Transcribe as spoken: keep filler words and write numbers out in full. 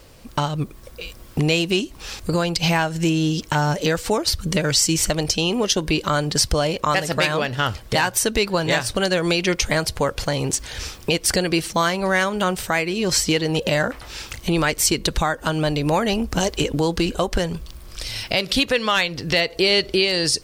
um, Navy. We're going to have the uh, Air Force with their C seventeen, which will be on display on That's the ground. That's a big one, huh? That's yeah. a big one. Yeah. That's one of their major transport planes. It's going to be flying around on Friday. You'll see it in the air, and you might see it depart on Monday morning, but it will be open. And keep in mind that it is